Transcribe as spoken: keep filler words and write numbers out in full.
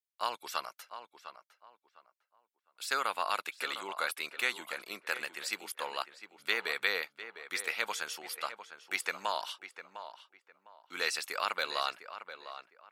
Alkusanat. Alkusanat. Alkusanat. Seuraava artikkeli julkaistiin Keijujen internetin sivustolla double-u double-u double-u piste hevosensuusta piste maa. Yleisesti arvellaan,